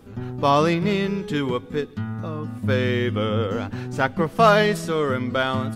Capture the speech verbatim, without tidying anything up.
falling into a pit of favor, sacrifice or imbalance.